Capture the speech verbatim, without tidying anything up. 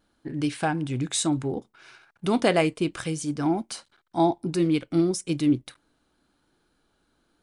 des femmes du Luxembourg, dont elle a été présidente en deux mille onze et deux mille douze.